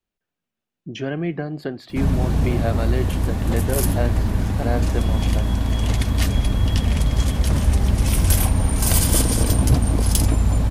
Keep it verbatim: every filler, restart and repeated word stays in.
Jeremy Duns and Steve Mosby have alleged that Leathers has harassed them offline.